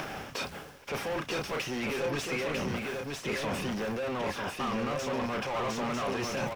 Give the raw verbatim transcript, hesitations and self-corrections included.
För folket var kriget ett mysterium, liksom fienden och annat som de hört talas om men aldrig sett.